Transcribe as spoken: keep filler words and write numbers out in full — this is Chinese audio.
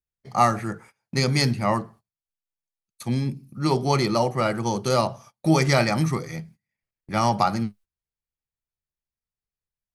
二是那个面条儿从热锅里捞出来之后都要过一下凉水，然后把那